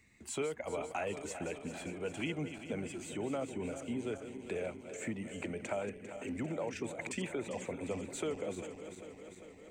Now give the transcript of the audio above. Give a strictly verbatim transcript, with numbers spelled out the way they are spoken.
Bezirk, aber alt ist vielleicht ein bisschen übertrieben. Nämlich ist Jonas, Jonas Giese, der für die I G Metall im Jugendausschuss aktiv ist, auch von unserem Bezirk. Also